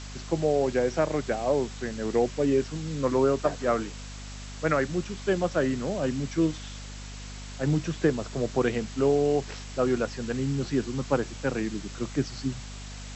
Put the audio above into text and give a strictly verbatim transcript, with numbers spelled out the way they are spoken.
es como ya desarrollados en Europa y eso no lo veo tan viable. Bueno, hay muchos temas ahí, ¿no? Hay muchos, hay muchos temas, como por ejemplo la violación de niños y eso me parece terrible. Yo creo que eso sí